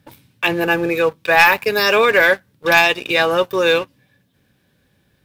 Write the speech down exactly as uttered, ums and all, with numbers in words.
And then I'm going to go back in that order, red, yellow, blue.